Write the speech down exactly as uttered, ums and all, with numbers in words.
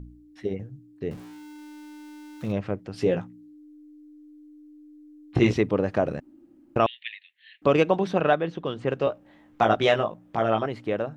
Sí, sí, en efecto, sí era. Sí, sí, por descarte. ¿Por qué compuso Ravel su concierto para piano para la mano izquierda?